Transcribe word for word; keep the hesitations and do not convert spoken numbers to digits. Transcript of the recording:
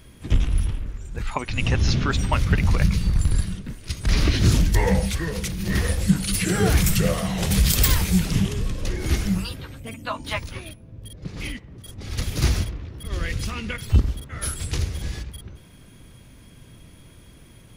They're probably going to get this first point pretty quick. Get down. We need to protect the objective. Alright, Thunder.